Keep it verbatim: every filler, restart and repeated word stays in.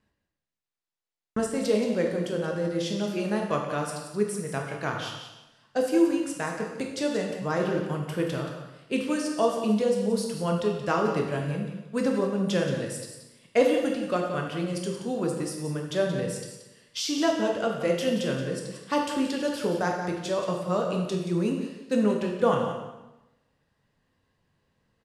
Namaste, Jai Hind. Welcome to another edition of A N I Podcast with Smita Prakash. A few weeks back, a picture went viral on Twitter. It was of India's most wanted Dawood Ibrahim with a woman journalist. Everybody got wondering as to who was this woman journalist. Sheila Bhatt, a veteran journalist, had tweeted a throwback picture of her interviewing the noted Don.